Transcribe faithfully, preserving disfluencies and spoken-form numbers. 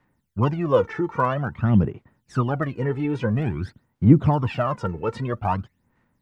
Whether you love true crime or comedy, celebrity interviews or news, you call the shots on what's in your podcast.